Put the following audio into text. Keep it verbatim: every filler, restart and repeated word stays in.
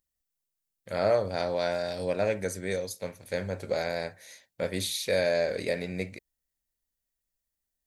اه، هو هو لغى الجاذبية اصلا، ففاهم هتبقى مفيش آه، يعني النج